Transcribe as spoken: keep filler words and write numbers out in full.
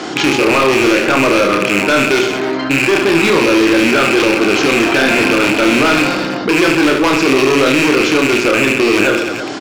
sus armados de la Cámara de Representantes defendió la legalidad de la operación de Khan contra el Talibán, mediante la cual se logró la liberación del sargento del ejército.